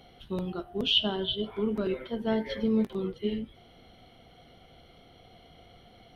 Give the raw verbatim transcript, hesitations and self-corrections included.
Tunga ushaje, urwaye utazakira imutunze.